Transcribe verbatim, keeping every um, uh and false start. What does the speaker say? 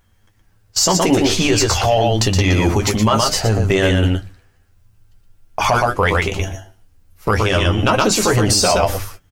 something that he is called to do, which must have been heartbreaking for him, not just for himself,